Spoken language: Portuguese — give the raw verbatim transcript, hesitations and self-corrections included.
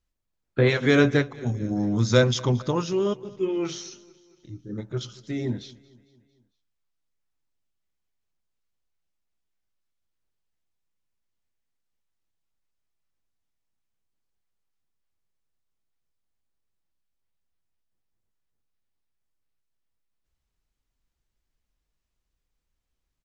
Tem a ver até com os anos com que estão juntos e também com as rotinas.